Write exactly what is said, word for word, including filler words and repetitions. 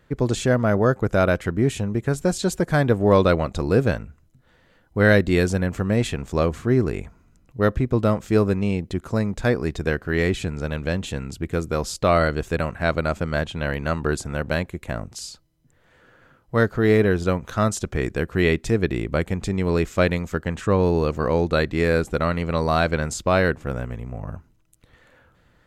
people to share my work without attribution because that's just the kind of world I want to live in, where ideas and information flow freely, where people don't feel the need to cling tightly to their creations and inventions because they'll starve if they don't have enough imaginary numbers in their bank accounts, where creators don't constipate their creativity by continually fighting for control over old ideas that aren't even alive and inspired for them anymore,